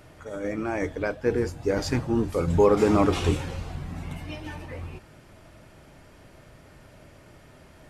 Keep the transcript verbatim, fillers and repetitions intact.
Cadena de cráteres yace junto al borde norte.